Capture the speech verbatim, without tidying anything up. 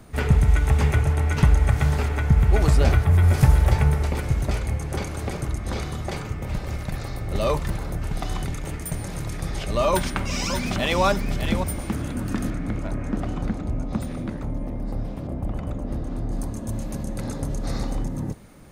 What was that? Hello? Hello? Anyone? Anyone?